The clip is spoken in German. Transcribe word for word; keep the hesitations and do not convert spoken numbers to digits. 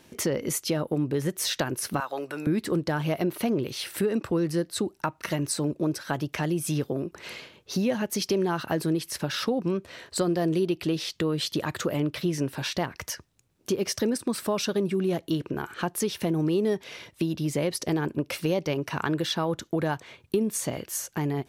ist ja um Besitzstandswahrung bemüht und daher empfänglich für Impulse zu Abgrenzung und Radikalisierung. Hier hat sich demnach also nichts verschoben, sondern lediglich durch die aktuellen Krisen verstärkt. Die Extremismusforscherin Julia Ebner hat sich Phänomene wie die selbsternannten Querdenker angeschaut oder Incels, eine